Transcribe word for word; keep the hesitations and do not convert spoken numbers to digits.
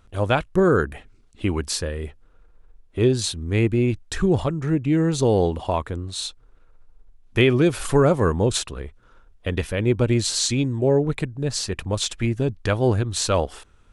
"Now that bird," he would say, "is maybe two hundred years old, Hawkins. They live forever mostly, and if anybody's seen more wickedness, it must be the devil himself."